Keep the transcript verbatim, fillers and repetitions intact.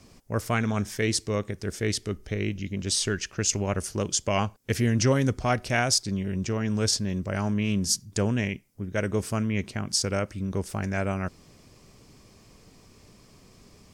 or find them on Facebook at their Facebook page. You can just search Crystal Water Float Spa. If you're enjoying the podcast and you're enjoying listening, by all means, donate. We've got a GoFundMe account set up. You can go find that on our